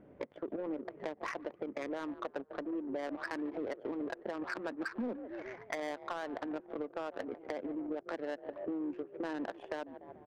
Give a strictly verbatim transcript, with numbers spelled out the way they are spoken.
الشؤون تحدث للإعلام قبل قليل محامي هيئة شؤون الأسرى محمد محمود قال أن السلطات الإسرائيلية قررت تسليم جثمان الشاب